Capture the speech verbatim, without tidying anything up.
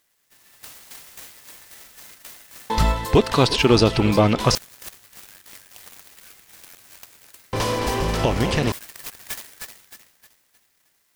Podcast sorozatunkban az a Müncheni